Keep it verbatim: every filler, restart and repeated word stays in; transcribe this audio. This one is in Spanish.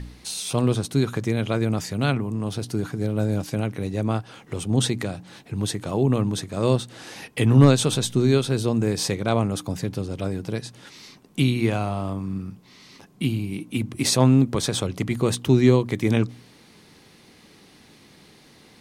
son los estudios que tiene Radio Nacional, unos estudios que tiene Radio Nacional que le llama los Música, el Música uno, el Música dos. En uno de esos estudios es donde se graban los conciertos de Radio tres. Y, um, y, y, y son, pues eso, el típico estudio que tiene el